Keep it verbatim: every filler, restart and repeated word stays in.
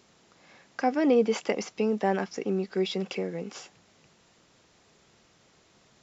currently this step is being done after immigration clearance